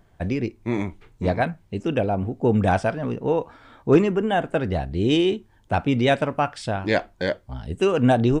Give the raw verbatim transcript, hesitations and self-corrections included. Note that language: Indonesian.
diri, mm-hmm. ya kan? Itu dalam hukum dasarnya. Oh, oh ini benar terjadi, tapi dia terpaksa. Ya, ya. Nah, itu enggak dihukum.